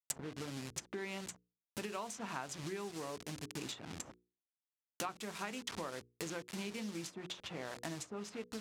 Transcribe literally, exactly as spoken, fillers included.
with learning experience, but it also has real-world implications. Doctor Heidi Twerk is our Canadian Research Chair and Associate